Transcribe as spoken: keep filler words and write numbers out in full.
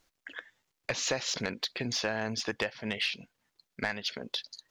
Assessment concerns the definition, management,